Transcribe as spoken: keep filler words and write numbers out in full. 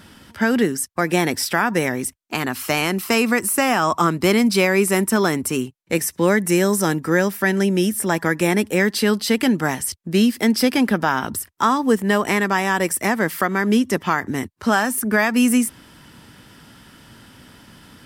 produce, organic strawberries, and a fan-favorite sale on Ben and Jerry's and Talenti. Explore deals on grill-friendly meats like organic air-chilled chicken breast, beef and chicken kebabs, all with no antibiotics ever from our meat department. Plus, grab easy...